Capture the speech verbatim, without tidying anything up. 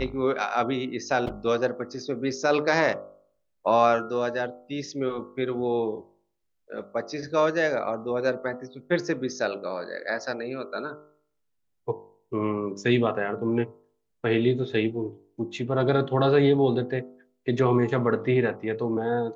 कि वो अभी इस साल दो हज़ार पच्चीस में बीस साल का है, और दो हज़ार तीस में फिर वो पच्चीस का हो जाएगा, और दो हज़ार पैंतीस में फिर से बीस साल का हो जाएगा। ऐसा नहीं होता ना। हम्म सही बात है यार, तुमने पहली तो सही पू- पूछी, पर अगर थोड़ा सा ये बोल देते कि जो हमेशा बढ़ती ही रहती है, तो मैं